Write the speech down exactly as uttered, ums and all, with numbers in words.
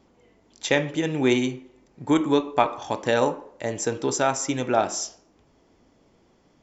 Champion Way Goodwood Park Hotel and Sentosa Cineblast